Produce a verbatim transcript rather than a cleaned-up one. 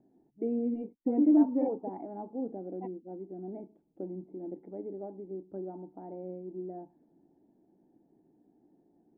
Devi sicuramente Sì, ma considerare. quota, è una quota però dico, capito? Non è tutto l'insieme, perché poi ti ricordi che poi dovevamo fare il,